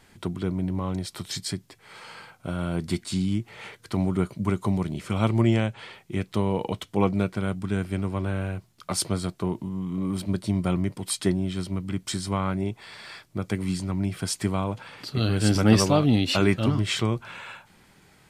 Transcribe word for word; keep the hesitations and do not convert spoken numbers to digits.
To bude minimálně sto třicet dětí, k tomu bude komorní filharmonie. Je to odpoledne, které bude věnované a jsme za to, jsme tím velmi poctěni, že jsme byli přizváni na tak významný festival. To je jeden z nejslavnějších. Elitu Myšl.